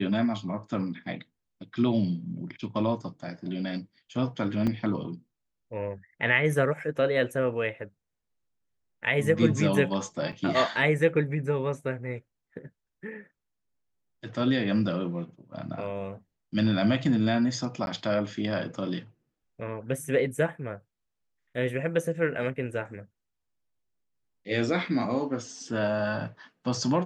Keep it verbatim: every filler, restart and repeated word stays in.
اليونان عشان أكتر من حاجة، أكلهم والشوكولاتة بتاعت اليونان، الشوكولاتة بتاعت اليونان حلوة أوي. اه انا عايز اروح ايطاليا لسبب واحد، عايز اكل البيتزا بيتزا والباستا أكيد. اه عايز اكل بيتزا وباستا هناك. إيطاليا جامدة أوي برضه، أنا اه من الأماكن اللي أنا نفسي أطلع أشتغل فيها إيطاليا. اه بس بقت زحمة، انا مش بحب اسافر الاماكن زحمة. هي زحمة أه بس آه، بس برضه